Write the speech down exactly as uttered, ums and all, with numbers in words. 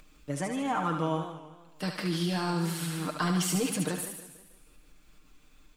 väzenie, alebo... Tak ja v... ani si nechcem predstaviť.